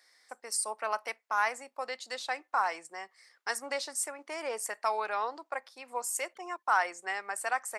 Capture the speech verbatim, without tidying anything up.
essa pessoa para ela ter paz e poder te deixar em paz, né? Mas não deixa de ser o interesse, você tá orando para que você tenha paz, né? Mas será que você